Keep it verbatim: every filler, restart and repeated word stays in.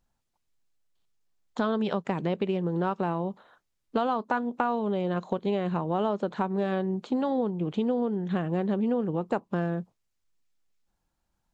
ถ้าเรามีโอกาสได้ไปเรียนเมืองนอกแล้วแล้วเราตั้งเป้าในอนาคตยังไงคะว่าเราจะทำงานที่นู่นอยู่ที่นู่นหางานทำที่นู่นหรือว่ากลับมา